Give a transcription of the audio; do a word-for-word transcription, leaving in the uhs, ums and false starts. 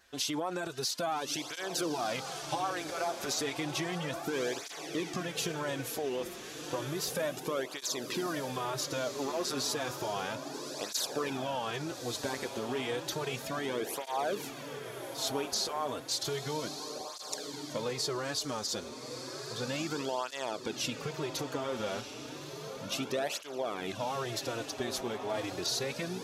She won that at the start. She burns away. Hiring got up for second. Junior third. Big Prediction ran fourth. From Miss Fab Focus, Imperial Master, Rosa's Sapphire, and Spring Line was back at the rear. twenty-three oh five. Sweet Silence, too good. Felisa Rasmussen. It was an even line out, but she quickly took over and she dashed away. Hiring's done its best work late into second.